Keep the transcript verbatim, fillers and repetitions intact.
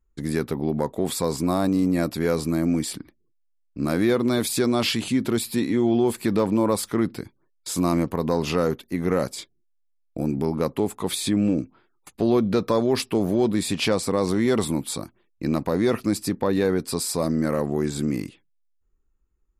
Где-то глубоко в сознании неотвязная мысль. Наверное, все наши хитрости и уловки давно раскрыты. С нами продолжают играть. Он был готов ко всему, вплоть до того, что воды сейчас разверзнутся, и на поверхности появится сам мировой змей.